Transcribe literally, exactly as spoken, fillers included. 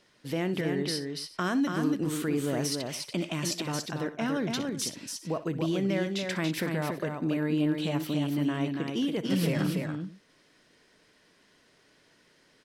vendors, vendors on the gluten-free list, list and asked, and asked about, about other allergens. allergens. What would what be in there, in there to try and figure out what Mary and Kathleen and I could eat at the fair. fair.